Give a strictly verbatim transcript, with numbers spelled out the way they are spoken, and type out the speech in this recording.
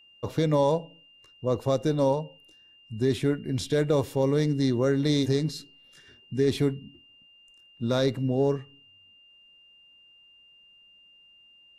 waqf no, waqfat no, they should, instead of following the worldly things, they should like more